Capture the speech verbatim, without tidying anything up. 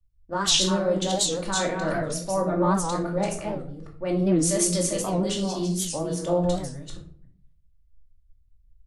Lakshmana judged the character of his former master correctly when he resisted his initial teach for his daughter.